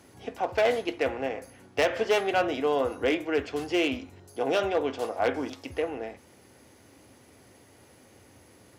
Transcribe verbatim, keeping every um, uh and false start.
힙합 팬이기 때문에 데프잼이라는 이런 레이블의 존재의 영향력을 저는 알고 있기 때문에